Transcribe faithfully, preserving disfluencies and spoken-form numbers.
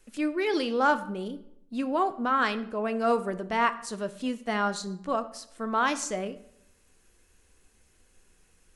If you really love me, you won't mind going over the backs of a few thousand books for my sake.